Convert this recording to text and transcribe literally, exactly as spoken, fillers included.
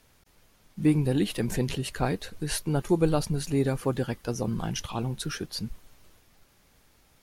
Wegen der Lichtempfindlichkeit ist naturbelassenes Leder vor direkter Sonneneinstrahlung zu schützen.